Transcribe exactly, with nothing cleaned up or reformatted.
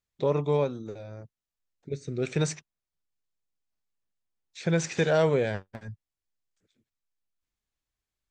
طار جوه ال- جوه السندوتش، في ناس كتير، في ناس كتير قوي يعني.